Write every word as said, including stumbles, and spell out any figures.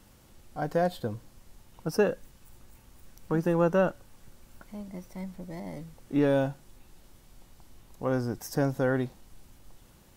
I attached them. That's it. What do you think about that? I think that's time for bed. Yeah. What is it? It's ten thirty.